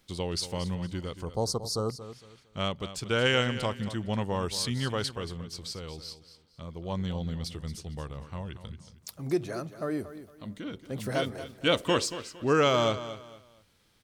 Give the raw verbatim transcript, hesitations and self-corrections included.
which is always fun when we do that for a Pulse episode. Uh, but today I am talking to one of our senior vice presidents of sales, uh, the one, the only Mister Vince Lombardo. How are you, Vince? I'm good, John. How are you? I'm good. Thanks I'm for good. having me. Yeah, of course. We're uh,